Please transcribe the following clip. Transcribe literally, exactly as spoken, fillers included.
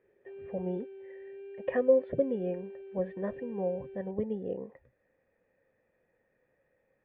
For me, a camel's whinnying was nothing more than whinnying.